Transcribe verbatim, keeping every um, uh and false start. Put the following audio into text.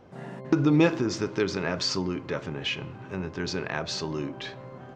The myth is that there's an absolute definition and that there's an absolute